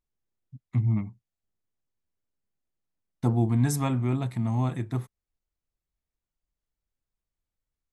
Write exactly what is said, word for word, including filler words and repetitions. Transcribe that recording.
مهم. طب وبالنسبة اللي بيقول لك ان هو الطفل.